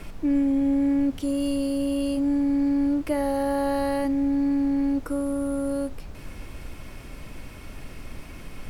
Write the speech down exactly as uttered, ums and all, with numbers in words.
Kim Can Cook